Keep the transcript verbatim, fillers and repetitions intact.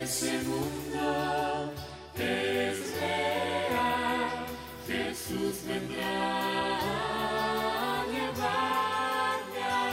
Ese mundo es real, Jesús vendrá.